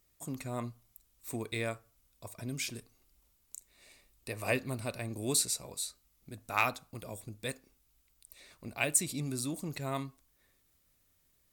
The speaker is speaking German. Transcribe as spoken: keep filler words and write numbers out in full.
kam, fuhr er auf einem Schlitten. Der Waldmann hat ein großes Haus, mit Bad und auch mit Betten. Und als ich ihn besuchen kam,